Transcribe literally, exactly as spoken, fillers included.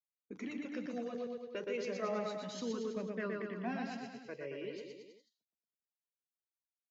Begryp ik it goed dat dizze reis in soart fan pelgrimaazje foar dy is?